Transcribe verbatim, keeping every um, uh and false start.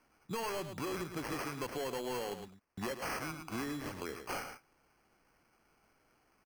nor a brilliant position before the world, yet she is rich.